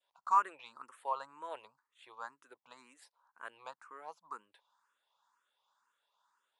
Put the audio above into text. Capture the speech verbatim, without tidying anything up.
Accordingly, on the following morning, she went to the place and met her husband.